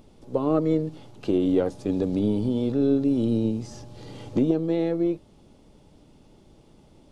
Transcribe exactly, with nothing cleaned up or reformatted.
Bombing chaos in the Middle East. The American